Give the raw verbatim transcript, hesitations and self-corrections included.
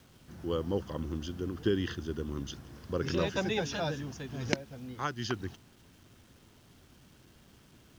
وموقع مهم جدا وتاريخ زاد مهم جدا. بارك الله فيك. عادي جدا.